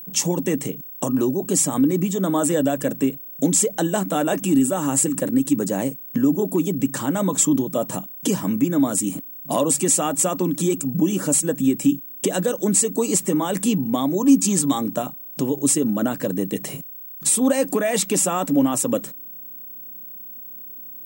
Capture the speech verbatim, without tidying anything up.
छोड़ते थे और लोगों के सामने भी जो नमाजें अदा करते उनसे अल्लाह ताला की रिजा हासिल करने की बजाय लोगों को ये दिखाना मकसूद होता था कि हम भी नमाजी हैं। और उसके साथ साथ उनकी एक बुरी खसलत ये थी कि अगर उनसे कोई इस्तेमाल की मामूली चीज मांगता तो वो उसे मना कर देते थे। सूरह कुरैश के साथ मुनासबत।